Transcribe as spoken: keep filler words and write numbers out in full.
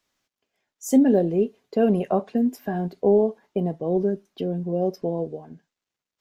Similarly, Tony Auckland found ore in a boulder during World War One.